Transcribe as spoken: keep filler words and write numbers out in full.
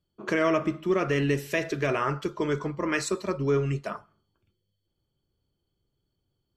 Creò la pittura delle "Fêtes galantes" come compromesso tra due unità.